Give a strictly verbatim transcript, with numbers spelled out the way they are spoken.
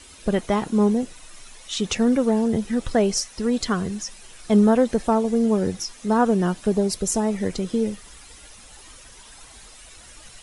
But at that moment she turned around in her place three times, and muttered the following words, loud enough for those beside her to hear.